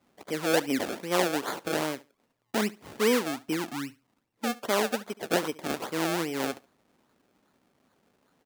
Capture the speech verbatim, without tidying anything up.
The husband of Rose starved and cruelly beaten, he told of the treasure comes from the world.